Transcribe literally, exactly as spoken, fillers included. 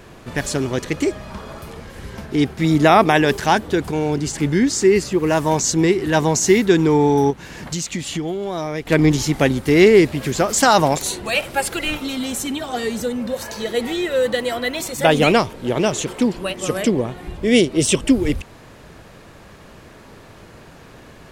aux personnes retraitées. Et puis là, bah, le tract qu'on distribue, c'est sur l'avancée de nos discussions avec la municipalité et puis tout ça, ça avance. Oui, parce que les, les, les seniors, euh, ils ont une bourse qui est réduite euh, d'année en année, c'est ça? Bah, il y en a, il y en a surtout, ouais, surtout, ouais. Hein. Oui, et surtout. Et